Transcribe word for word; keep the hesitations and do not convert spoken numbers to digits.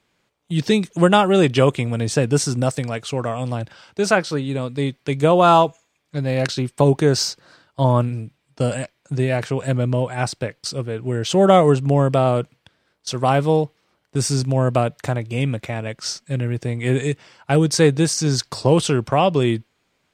you think we're not really joking when they say this is nothing like Sword Art Online. This actually, you know, they, they go out and they actually focus on the the actual M M O aspects of it, where Sword Art was more about survival. This is more about kind of game mechanics and everything. It, it, I would say this is closer probably